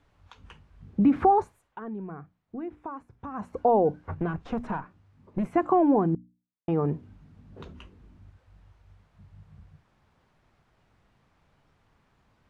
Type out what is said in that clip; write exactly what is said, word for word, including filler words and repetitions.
The first animal wey fast pass all na cheetah. The second one na lion.